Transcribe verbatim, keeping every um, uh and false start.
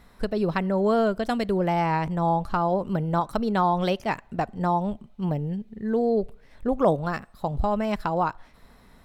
คือไปอยู่ฮันโนเวอร์ก็ต้องไปดูแลน้องเขาเหมือนน้องเขามีน้องเล็กอ่ะแบบน้องเหมือนลูกลูกหลงอ่ะของพ่อแม่เขาอ่ะ